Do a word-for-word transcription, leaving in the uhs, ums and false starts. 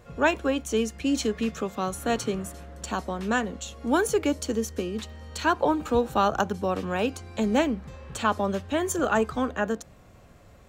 Right where it says P two P Profile Settings, tap on Manage. Once you get to this page, tap on Profile at the bottom right and then tap on the pencil icon at the top.